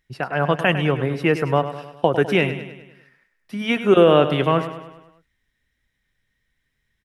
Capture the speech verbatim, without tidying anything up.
一下，然后看你有没有一些什么好的建议。第一个，比方说